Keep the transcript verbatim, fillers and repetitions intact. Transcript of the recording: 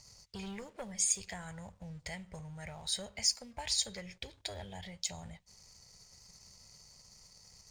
Il lupo messicano, un tempo numeroso, è scomparso del tutto dalla regione.